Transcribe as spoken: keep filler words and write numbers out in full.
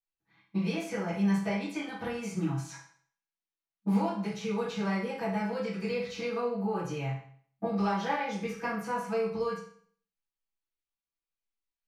Весело и наставительно произнес: «Вот до чего человека доводит грех чревоугодия. Ублажаешь без конца свою плоть